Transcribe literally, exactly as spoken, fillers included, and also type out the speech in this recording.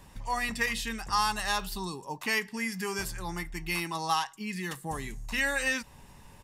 orientation on Absolute. Okay, please do this. It'll make the game a lot easier for you. Here is